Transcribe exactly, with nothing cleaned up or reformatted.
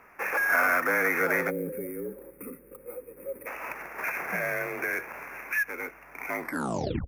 Uh, very good evening to you. And uh, thank you.